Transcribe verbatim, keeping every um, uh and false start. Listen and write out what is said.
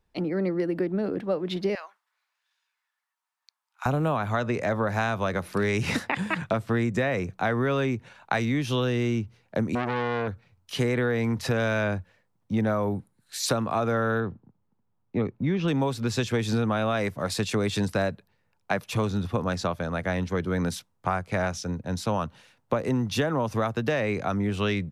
and you're in a really good mood, what would you do? I don't know. I hardly ever have like a free, a free day. I really, I usually am either catering to, you know, some other, you know, usually most of the situations in my life are situations that I've chosen to put myself in. Like I enjoy doing this podcast and, and so on. But in general, throughout the day, I'm usually